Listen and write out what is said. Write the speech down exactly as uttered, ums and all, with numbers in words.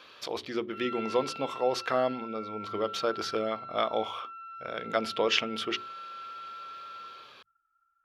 was aus dieser Bewegung sonst noch rauskam. Und also unsere Website ist ja äh, auch äh, in ganz Deutschland inzwischen